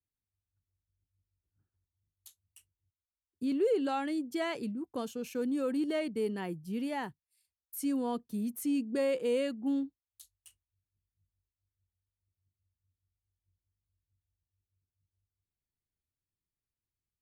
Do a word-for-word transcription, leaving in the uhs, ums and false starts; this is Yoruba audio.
Ìlú Ìlọrin jẹ́ ìlú kan ṣoṣo ní orílẹ̀-èdè Nàìjíríà tí wọn kìí tí gbé eégún.